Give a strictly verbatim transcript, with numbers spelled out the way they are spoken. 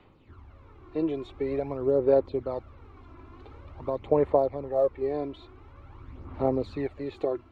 engine speed. I'm going to rev that to about about twenty-five hundred R P Ms. I'm going to see if these start